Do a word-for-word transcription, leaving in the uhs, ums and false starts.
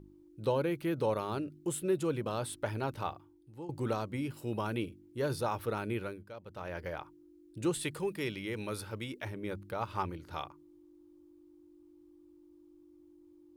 دورے کے دوران اس نے جو لباس پہنا تھا وہ گلابی خوبانی یا زعفرانی رنگ کا بتایا گیا، جو سکھوں کے لیے مذہبی اہمیت کا حامل تھا۔